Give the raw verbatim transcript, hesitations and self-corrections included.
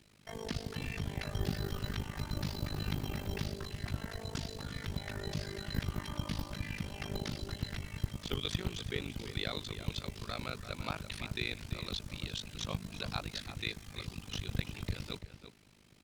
Salutacions ben cordials al començar el programa de Marc Fiter, a les vies de so, d'Àlex Fiter, a la conducció tècnica del